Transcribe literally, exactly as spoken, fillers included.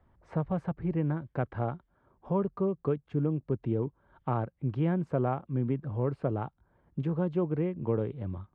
ᱥᱟᱯᱷᱟᱥᱟᱯᱷᱤ ᱨᱮᱱᱟᱜ ᱠᱟᱛᱷᱟ ᱦᱚᱲ ᱠᱚ ᱠᱟᱹᱪ ᱪᱩᱞᱩᱝ ᱯᱟᱹᱛᱭᱟᱹᱣ ᱟᱨ ᱜᱮᱭᱟᱱ ᱥᱟᱞᱟᱜ ᱢᱤᱢᱤᱫ ᱦᱚᱲ ᱥᱟᱞᱟᱜ ᱡᱳᱜᱟᱡᱳᱜ ᱨᱮ ᱜᱚᱲᱚᱭ ᱮᱢᱟ ᱾